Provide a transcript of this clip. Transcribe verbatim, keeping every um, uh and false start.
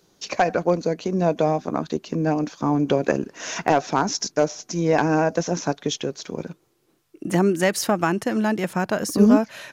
auch unser Kinderdorf und auch die Kinder und Frauen dort erfasst, dass die, äh, dass Assad gestürzt wurde. Sie haben selbst Verwandte im Land, Ihr Vater ist Syrer. Mhm.